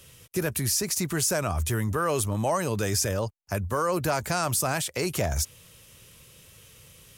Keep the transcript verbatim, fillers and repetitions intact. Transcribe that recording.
Get up to sixty percent off during Burrow's Memorial Day sale at burrow dot com slash A cast.